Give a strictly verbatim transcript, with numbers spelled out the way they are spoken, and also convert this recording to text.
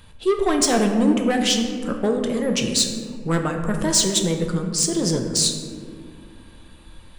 He points out a new direction for old energies, whereby professors may become citizens.